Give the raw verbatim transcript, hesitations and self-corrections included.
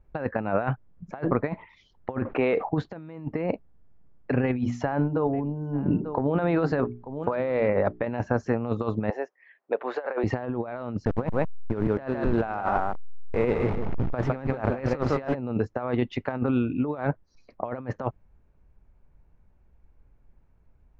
la de Canadá. ¿Sabes por qué? Porque justamente revisando un, como un amigo se fue apenas hace unos dos meses, me puse a revisar el lugar a donde se fue, y ahorita la, eh, básicamente la red social en donde estaba yo checando el lugar, ahora me está